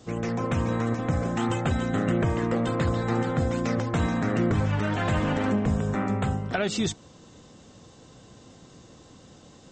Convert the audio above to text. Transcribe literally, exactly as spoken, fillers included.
Российская